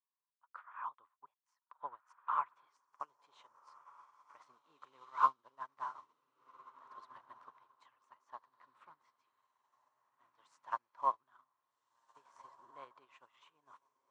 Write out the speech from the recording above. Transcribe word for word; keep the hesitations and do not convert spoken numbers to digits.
A crowd of wits, poets, artists, politicians, pressing eagerly around the landau. That was my mental picture as I sat and confronted you. I understand it all now. This is Lady Georgina.